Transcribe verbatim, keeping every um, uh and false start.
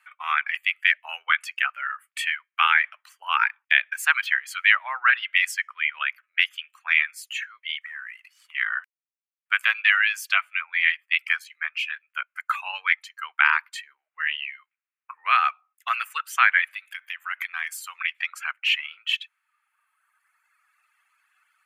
on, I think they all went together to buy a plot at a cemetery. So they're already basically, like, making plans to be buried here. But then there is definitely, I think, as you mentioned, the, the calling to go back to where you grew up. On the flip side, I think that they've recognized so many things have changed.